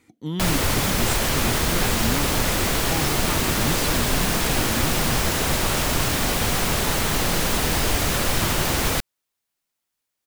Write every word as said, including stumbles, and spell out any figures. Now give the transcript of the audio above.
On